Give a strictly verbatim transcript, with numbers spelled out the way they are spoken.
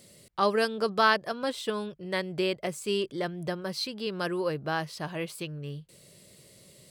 ꯑꯧꯔꯪꯒꯕꯥꯗ ꯑꯃꯁꯨꯡ ꯅꯟꯗꯦꯗ ꯑꯁꯤ ꯂꯝꯗꯝ ꯑꯁꯤꯒꯤ ꯃꯔꯨꯑꯣꯏꯕ ꯁꯍꯔꯁꯤꯡꯅꯤ꯫